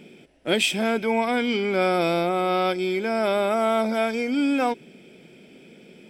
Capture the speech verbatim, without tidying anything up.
أشهد أن لا إله إلا الله